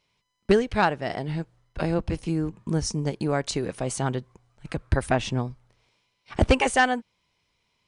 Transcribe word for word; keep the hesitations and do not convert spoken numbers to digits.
really proud of it, and hope, I hope if you listen that you are too, if I sounded like a professional. I think I sounded